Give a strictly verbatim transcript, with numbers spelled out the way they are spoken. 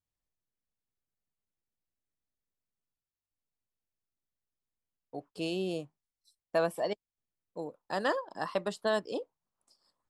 اوكي. طب اسالك، انا احب اشتغل ايه؟